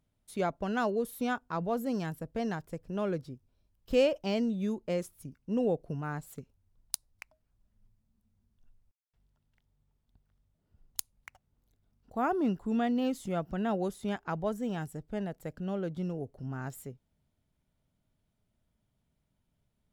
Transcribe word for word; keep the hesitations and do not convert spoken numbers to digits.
suapɔn a wosua abɔdze nyansapɛ na technology K N U S T no wɔ Kumasi. Kwame Nkrumah na suapɔn a wosua abɔdze nyansapɛ na technology no wɔ Kumasi.